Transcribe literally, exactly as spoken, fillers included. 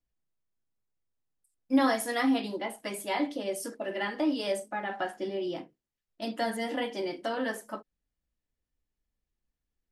No, es una jeringa especial que es súper grande y es para pastelería. Entonces rellené todos los